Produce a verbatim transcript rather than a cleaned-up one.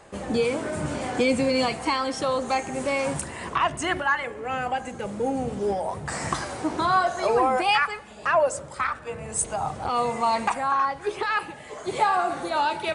Yeah? You didn't do any like talent shows back in the day? I did, but I didn't run. I did the moonwalk. Oh, so you or were dancing? I, I was popping and stuff. Oh my God. Yo, yo, yo, I can't.